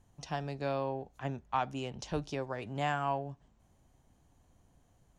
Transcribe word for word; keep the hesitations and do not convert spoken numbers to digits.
time ago. I'm obviously in Tokyo right now.